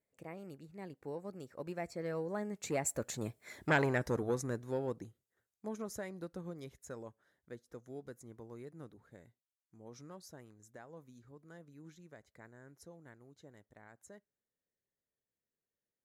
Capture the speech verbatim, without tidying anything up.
Krajiny vyhnali pôvodných obyvateľov len čiastočne. Mali na to rôzne dôvody. Možno sa im do toho nechcelo, veď to vôbec nebolo jednoduché. Možno sa im zdalo výhodné využívať Kanáncov na nútené práce,